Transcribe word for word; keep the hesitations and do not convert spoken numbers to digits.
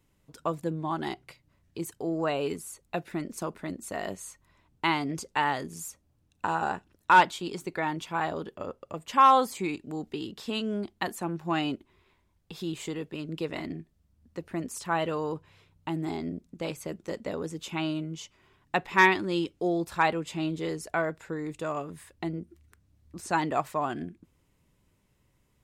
of the monarch is always a prince or princess, and as uh, Archie is the grandchild of, of Charles, who will be king at some point, he should have been given the prince title, and then they said that there was a change. Apparently all title changes are approved of and signed off on